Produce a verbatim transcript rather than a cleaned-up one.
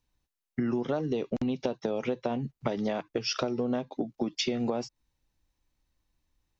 Lurralde unitate horretan, baina, euskaldunak gutxiengoa ziren.